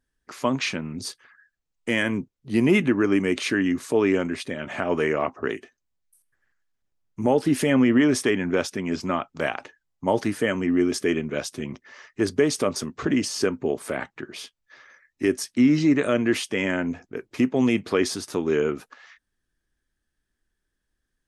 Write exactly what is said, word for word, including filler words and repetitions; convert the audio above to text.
functions, and you need to really make sure you fully understand how they operate. Multifamily real estate investing is not that. Multifamily real estate investing is based on some pretty simple factors. It's easy to understand that people need places to live.